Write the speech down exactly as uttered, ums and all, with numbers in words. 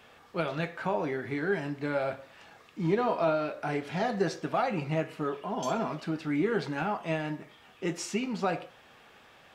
Well, Nick Collier here, and uh, you know, uh, I've had this dividing head for, oh, I don't know, two or three years now, and it seems like